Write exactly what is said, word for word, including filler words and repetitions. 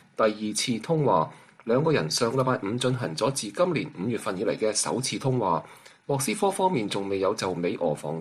第二次通話，兩個人上個禮拜五進行咗自今年五月份以嚟嘅首次通話。莫斯科方面仲未有就美俄防